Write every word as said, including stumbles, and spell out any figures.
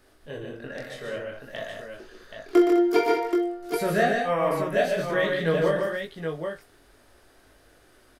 an, an extra, an extra. So that, um, so that's the break, you know, work, you know, work.